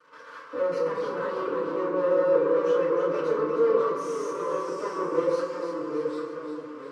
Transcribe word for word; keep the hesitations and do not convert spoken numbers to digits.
Dlaczego to